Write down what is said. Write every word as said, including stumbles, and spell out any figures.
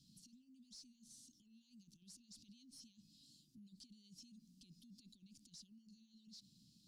Hacer la universidad online a través de la experiencia no quiere decir que tú te conectas a un ordenador